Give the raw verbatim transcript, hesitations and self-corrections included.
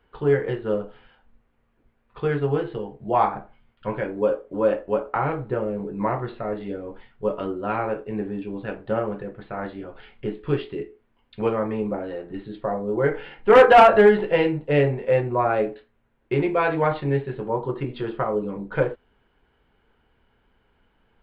clear as a clear as a whistle. Why? Okay, what what what I've done with my Presagio, what a lot of individuals have done with their Presagio, is pushed it. What do I mean by that? This is probably where throat doctors and and and like anybody watching this that's a vocal teacher is probably gonna cut